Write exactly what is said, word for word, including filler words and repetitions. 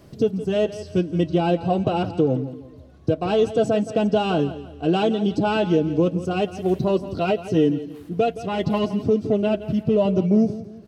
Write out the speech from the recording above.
selbst finden medial kaum Beachtung. Dabei ist das ein Skandal. Allein in Italien wurden seit zweitausenddreizehn über zweitausendfünfhundert People on the Move